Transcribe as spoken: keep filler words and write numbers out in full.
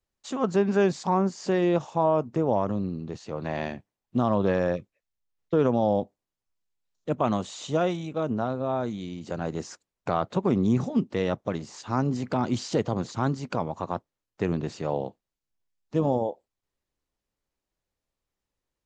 ちは全然賛成派ではあるんですよね。なので、というのも、やっぱあの、試合が長いじゃないですか。特に日本ってやっぱりさんじかん、いち試合多分さんじかんはかかってるんですよ。でも、